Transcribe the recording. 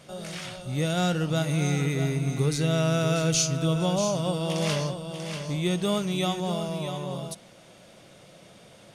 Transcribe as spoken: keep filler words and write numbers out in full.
یه اربعین گذشت و با یه دنیا